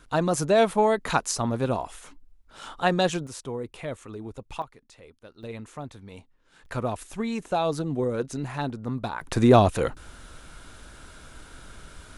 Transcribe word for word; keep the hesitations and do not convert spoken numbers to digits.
I must therefore cut some of it off. I measured the story carefully with a pocket tape that lay in front of me, cut off three thousand words and handed them back to the author.